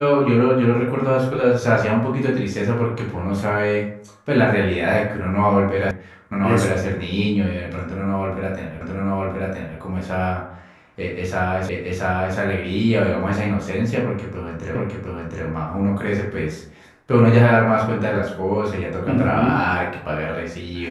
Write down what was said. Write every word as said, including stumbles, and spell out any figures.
Yo lo yo lo recuerdo dos cosas, o sea, hacía un poquito de tristeza porque pues uno sabe, pues la realidad de que uno no va a volver a uno no va a volver a Eso. ser niño y de pronto uno no va a volver a tener de pronto uno no va a volver a tener como esa, e esa ese esa esa alegría o digamos esa inocencia porque pues entre porque pues entre más uno crece, pues pues uno ya se da más cuenta de las cosas, ya toca Ujú. trabajar, que pagar reci